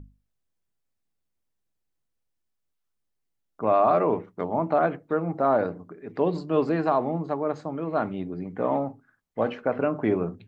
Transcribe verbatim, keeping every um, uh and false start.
Claro, fica à vontade de perguntar. Todos os meus ex-alunos agora são meus amigos, então pode ficar tranquila.